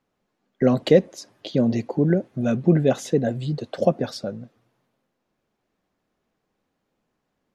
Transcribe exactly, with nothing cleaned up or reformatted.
L'enquête qui en découle va bouleverser la vie de trois personnes.